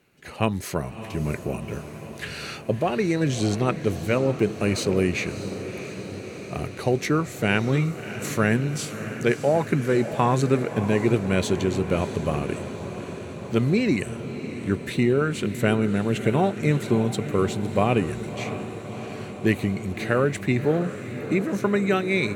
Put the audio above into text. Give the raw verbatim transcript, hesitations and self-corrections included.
come from, you might wonder. A body image does not develop in isolation. Uh, culture, family, friends, they all convey positive and negative messages about the body. The media, your peers and family members can all influence a person's body image. They can encourage people, even from a young age,